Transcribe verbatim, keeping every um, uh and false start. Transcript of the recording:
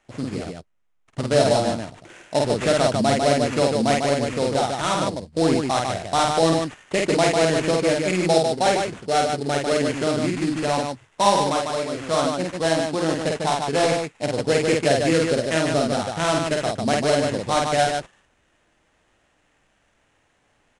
他不要忘了没有？Also, check out the Mike Wagner Show, mike wagner show dot com, on the forty podcast platform. Take the Mike Wagner Show to any mobile device. Subscribe to the Mike Wagner Show YouTube channel. Follow the Mike Wagner Show on Instagram, Twitter, and TikTok today. And for great gift ideas, go to amazon dot com. Check out the Mike Wagner Show podcast.